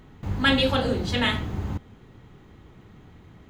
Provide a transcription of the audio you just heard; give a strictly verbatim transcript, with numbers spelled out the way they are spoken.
มันมีคนอื่นใช่ไหม